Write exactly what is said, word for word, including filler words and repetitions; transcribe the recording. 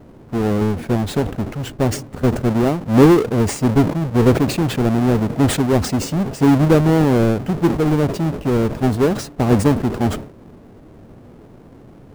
pour euh, faire en sorte que tout se passe très très bien, mais euh, c'est beaucoup de réflexion sur la manière de concevoir ces sites. C'est évidemment euh, toutes les problématiques euh, transverses, par exemple les transports.